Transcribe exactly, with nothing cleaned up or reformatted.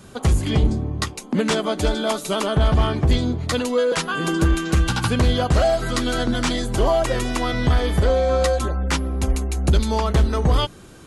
Me never jealous another man thing. Anyway, anyway. See me a personal enemies, told them one my fail. The more them the one.